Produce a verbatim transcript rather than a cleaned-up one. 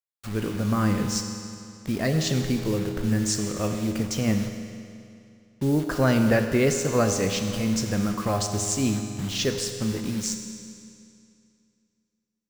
riddled the Mayas, the ancient people of the peninsula of Yucatan, who claimed that their civilization came to them across the sea in ships from the east.